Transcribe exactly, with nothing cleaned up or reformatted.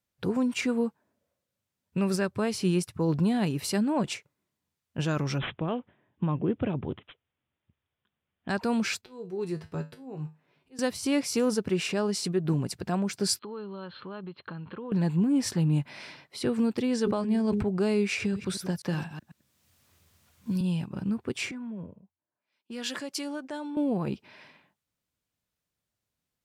То ничего. Но в запасе есть полдня и вся ночь. Жар уже спал, могу и поработать. О том, что будет потом, изо всех сил запрещала себе думать, потому что стоило ослабить контроль над мыслями, все внутри заполняла пугающая пустота. Небо, ну почему? Я же хотела домой.